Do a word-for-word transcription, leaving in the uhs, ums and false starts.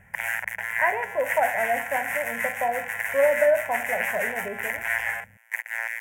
Are you Cohort, our Samsung Interpol's Global Complex for Innovation?